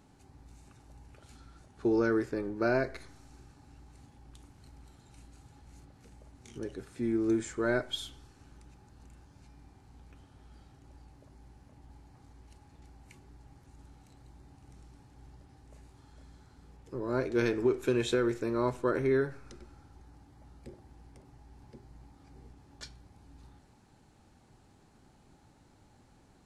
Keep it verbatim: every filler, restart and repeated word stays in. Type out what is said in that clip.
Pull everything back. Make a few loose wraps. Alright, go ahead and whip finish everything off right here.